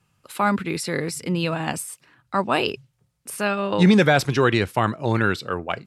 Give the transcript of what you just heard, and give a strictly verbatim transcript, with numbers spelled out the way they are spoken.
farm producers in the U S are white. So you mean the vast majority of farm owners are white?